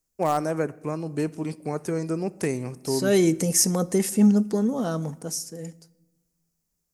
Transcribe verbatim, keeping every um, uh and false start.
Um A, né, velho? Plano B, por enquanto, eu ainda não tenho. Isso Tô... aí, tem que se manter firme no plano A, mano, tá certo.